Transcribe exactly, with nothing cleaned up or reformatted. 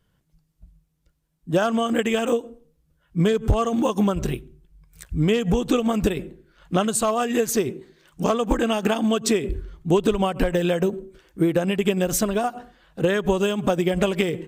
జగన్మోహన్ రెడ్డి గారు మీ పోరంబోకు మంత్రి, మీ బూతుల మంత్రి నన్ను సవాల్ చేసి గొల్లపూడి నా గ్రామం వచ్చి బూతులు మాట్లాడి వెళ్ళాడు. వీటన్నిటికీ నిరసనగా రేపు ఉదయం పది గంటలకి